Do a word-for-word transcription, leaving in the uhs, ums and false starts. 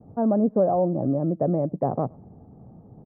maailman isoja ongelmia, mitä meidän pitää ratkaista.